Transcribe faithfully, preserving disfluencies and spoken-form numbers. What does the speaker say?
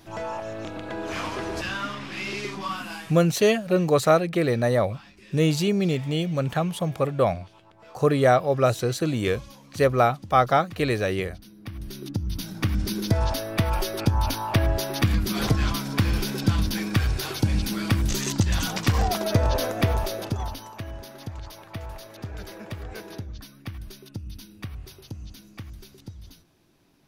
मोनसे रोंग'सार गेलेनायाव नैजि मिनिटनि मोनथाम समफोर दं, घड़ीया अब्लासो सोलियो जेब्ला पाकआ गेलेजायो।